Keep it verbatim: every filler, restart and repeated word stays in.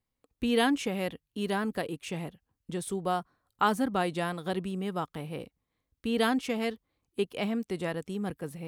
پیران شہر ایران کا ایک شہر جو صوبہ آذربائیجان غربی میں واقع ہے پیران شہر ایک اہم تجارتی مرکز ہے۔